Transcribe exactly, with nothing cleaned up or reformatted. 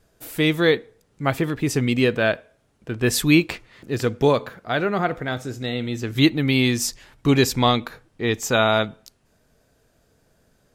Favorite, my favorite piece of media that, that this week is a book. I don't know how to pronounce his name. He's a Vietnamese Buddhist monk. It's uh,